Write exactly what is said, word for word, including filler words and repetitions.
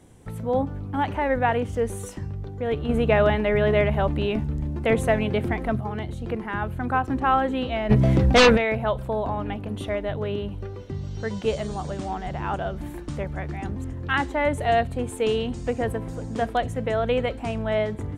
I like how everybody's just really easygoing. They're really there to help you. There's so many different components you can have from cosmetology, and they were very helpful on making sure that we were getting what we wanted out of their programs. I chose O F T C because of the flexibility that came with